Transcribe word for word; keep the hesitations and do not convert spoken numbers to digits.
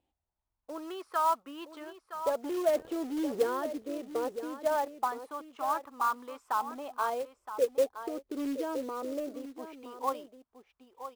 उन्नीस सौ बीस च डब्ल्यू एच ओ दी याद दे बासी हजार पांच सौ चौंठ मामले सामने आए ते एक सौ तिरवंजा मामले दी पुष्टि होई।